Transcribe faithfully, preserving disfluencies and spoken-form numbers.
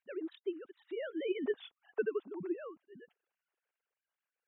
The instinct of its fear lay in this, but there was nobody else in it.